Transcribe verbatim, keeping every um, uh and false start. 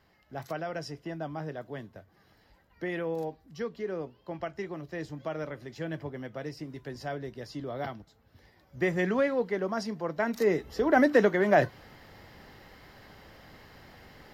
las palabras se extiendan más de la cuenta. Pero yo quiero compartir con ustedes un par de reflexiones porque me parece indispensable que así lo hagamos. Desde luego que lo más importante seguramente es lo que venga después.